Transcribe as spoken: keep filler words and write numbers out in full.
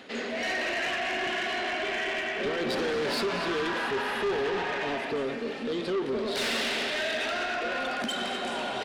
Drysdale seventy-eight for four after eight overs.